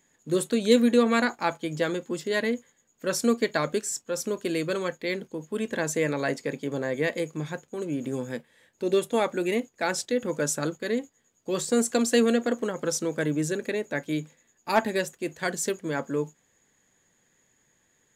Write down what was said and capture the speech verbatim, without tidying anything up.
दोस्तों ये वीडियो हमारा आपके एग्जाम में पूछे जा रहे प्रश्नों के टॉपिक्स, प्रश्नों के लेवल व ट्रेंड को पूरी तरह से एनालाइज करके बनाया गया एक महत्वपूर्ण वीडियो है। तो दोस्तों आप लोग इन्हें कॉन्सेंट्रेट होकर सॉल्व करें, क्वेश्चंस कम सही होने पर पुनः प्रश्नों का रिवीजन करें ताकि आठ अगस्त की थर्ड शिफ्ट में आप लोग